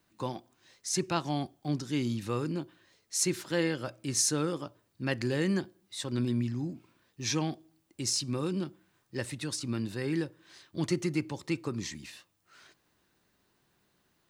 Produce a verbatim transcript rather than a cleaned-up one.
quand ses parents André et Yvonne, ses frères et sœurs Madeleine, surnommée Milou, Jean et Simone, la future Simone Veil, ont été déportés comme juifs.